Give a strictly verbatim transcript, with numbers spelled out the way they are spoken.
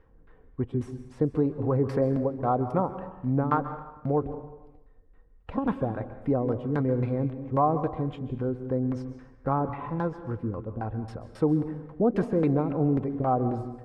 which is simply a way of saying what God is not, not mortal. Cataphatic theology, on the other hand, draws attention to those things God has revealed about himself. So we want to say not only that God is